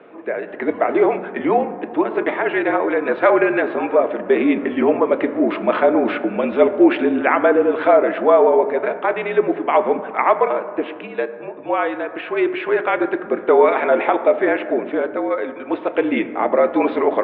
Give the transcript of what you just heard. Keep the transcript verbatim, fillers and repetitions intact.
تكذب عليهم. اليوم التوانسه بحاجه الى هؤلاء الناس، هؤلاء الناس نظاف الباهين اللي هم ما كذبوش وما خانوش وما انزلقوش للعماله للخارج و وكذا، قاعدين يلموا في بعضهم عبر تشكيله معينه بشويه بشويه قاعده تكبر. توا احنا الحلقه فيها شكون؟ فيها توا المستقلين عبر تونس الاخرى.